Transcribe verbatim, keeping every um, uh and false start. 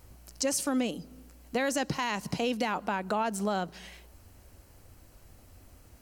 just for me. There's a path paved out by God's love.